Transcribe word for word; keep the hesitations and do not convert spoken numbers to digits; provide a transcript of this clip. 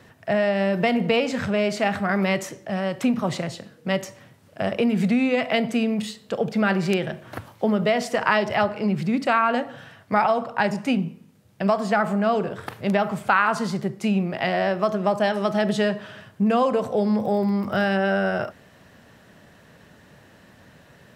uh, ben ik bezig geweest zeg maar, met uh, teamprocessen. Met uh, individuen en teams te optimaliseren. Om het beste uit elk individu te halen, maar ook uit het team. En wat is daarvoor nodig? In welke fase zit het team? Uh, wat, wat, wat hebben ze nodig om... om uh,